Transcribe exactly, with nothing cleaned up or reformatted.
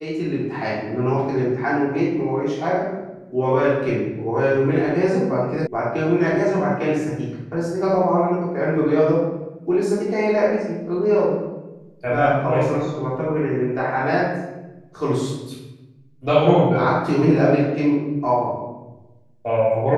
لقيت الامتحان ان انا رحت الامتحان وجيت ما ورايش حاجه، وورايا الكيمياء، وورايا يومين اجازه، وبعد كده بعد كده يومين اجازه، وبعد كده الاستاتيكا. فالاستاتيكا طبعا انا كنت علمي رياضه، والاستاتيكا هي لعبتي الرياضه. تمام، فخلاص انا كويس. كنت معتبر ان الامتحانات خلصت. ده هروب بقى. وقعدت يومين اللي قبل الكيمياء اه اه، هروب